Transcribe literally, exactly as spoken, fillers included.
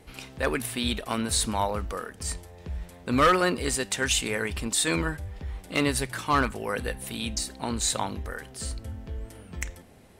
that would feed on the smaller birds. The merlin is a tertiary consumer and is a carnivore that feeds on songbirds.